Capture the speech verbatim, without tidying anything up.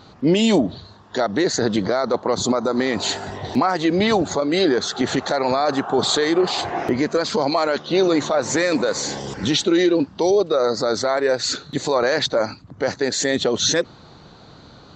mil cabeças de gado aproximadamente. Mais de mil famílias que ficaram lá de poceiros e que transformaram aquilo em fazendas. Destruíram todas as áreas de floresta pertencente ao centro